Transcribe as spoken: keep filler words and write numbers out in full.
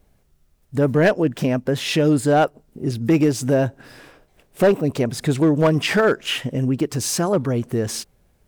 The Brentwood campus shows up as big as the Franklin campus because we're one church and we get to celebrate this.